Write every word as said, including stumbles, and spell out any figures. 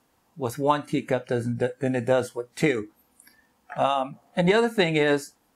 with one teacup doesn't than it does with two. Um, and the other thing is,